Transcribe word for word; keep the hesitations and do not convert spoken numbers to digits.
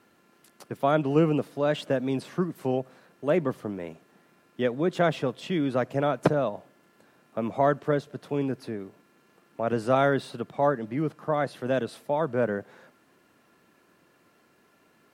If I am to live in the flesh, that means fruitful labor for me. Yet which I shall choose, I cannot tell. I'm hard-pressed between the two. My desire is to depart and be with Christ, for that is far better.